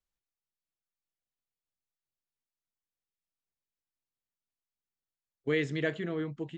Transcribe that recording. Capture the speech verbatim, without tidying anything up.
Pues mira que uno ve un poquito